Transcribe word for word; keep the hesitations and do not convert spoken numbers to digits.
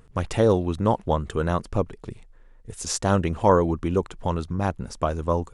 My tale was not one to announce publicly. Its astounding horror would be looked upon as madness by the vulgar.